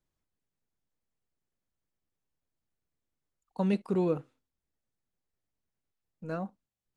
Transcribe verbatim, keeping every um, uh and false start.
Come crua, não?